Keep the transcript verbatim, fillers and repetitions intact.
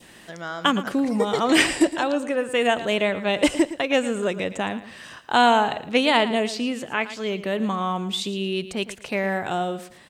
Mom. I'm a cool mom. I was going to say that later, but I guess this is a good time. Uh, but yeah, no, she's actually a good mom. She takes care of